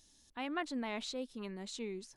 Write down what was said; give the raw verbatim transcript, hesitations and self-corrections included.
I imagine they are shaking in their shoes.